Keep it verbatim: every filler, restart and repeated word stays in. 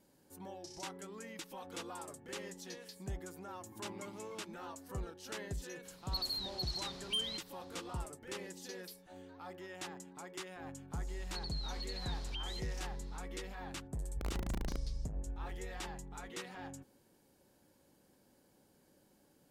Smoke broccoli, fuck a lot of bitches. Niggas not from the hood, not from the trenches. I smoke broccoli, fuck a lot of bitches. I get high, I get high, I get high, I get high, I get high, I get high. I get high, I get high.